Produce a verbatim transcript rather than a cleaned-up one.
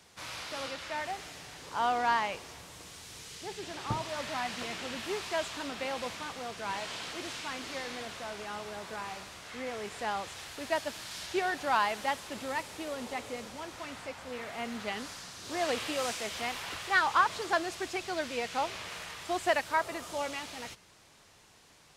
Shall we get started? All right. This is an all-wheel drive vehicle. The Juke does come available front-wheel drive. We just find here in Minnesota the all-wheel drive really sells. We've got the Pure Drive. That's the direct fuel-injected one point six liter engine. Really fuel efficient. Now, options on this particular vehicle. Full set of carpeted floor mats and a